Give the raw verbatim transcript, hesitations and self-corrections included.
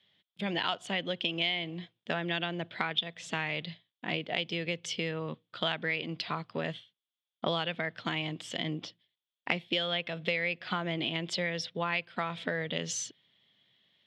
from the outside looking in, though I'm not on the project side, I, I do get to collaborate and talk with a lot of our clients. And I feel like a very common answer is why Crawford is